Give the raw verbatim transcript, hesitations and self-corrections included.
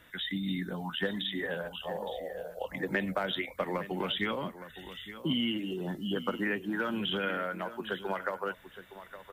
que sigui d'urgència o, o evidentment bàsic per la població i, i a partir d'aquí doncs en el Consell Comarcal